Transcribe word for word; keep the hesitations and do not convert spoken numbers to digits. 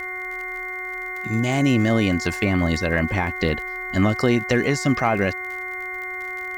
many millions of families that are impacted. And luckily, there is some progress.